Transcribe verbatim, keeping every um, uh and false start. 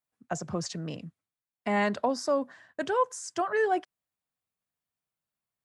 as opposed to me. And also, adults don't really like